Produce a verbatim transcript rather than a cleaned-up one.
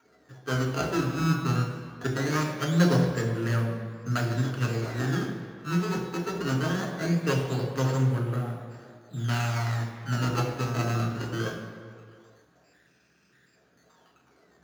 Betul, aku mhm, kita yang anda boston Leon, naging kaya nung ito talaga ay toko, tokong wala na nanabas ko na